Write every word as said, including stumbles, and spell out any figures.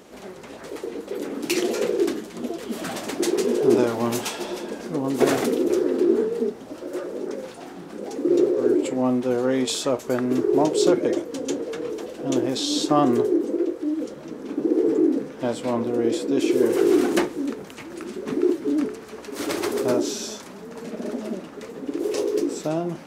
And there one, one there. Birch won the race up in Mount Sepik, and his son has won the race this year. That's son.